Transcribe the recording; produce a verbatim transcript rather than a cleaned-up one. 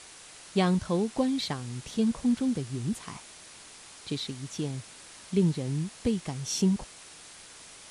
仰头观赏天空中的云彩，这是一件令人倍感辛苦。